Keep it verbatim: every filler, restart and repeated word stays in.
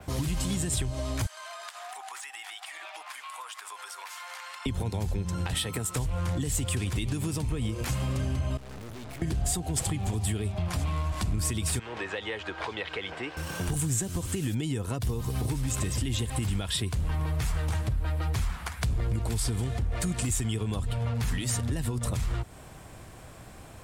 ou d'utilisation. Proposer des véhicules au plus proche de vos besoins. Et prendre en compte à chaque instant la sécurité de vos employés. Nos véhicules sont construits pour durer. Nous sélectionnons des alliages de première qualité pour vous apporter le meilleur rapport robustesse-légèreté du marché. Nous concevons toutes les semi-remorques, plus la vôtre.